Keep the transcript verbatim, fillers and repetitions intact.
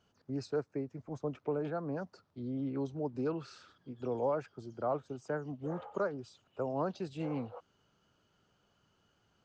Isso é feito em função de planejamento e os modelos hidrológicos, hidráulicos, eles servem muito para isso. Então, antes de